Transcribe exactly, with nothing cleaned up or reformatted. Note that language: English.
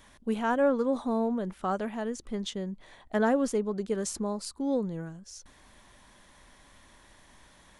We had our little home, and Father had his pension, and I was able to get a small school near us.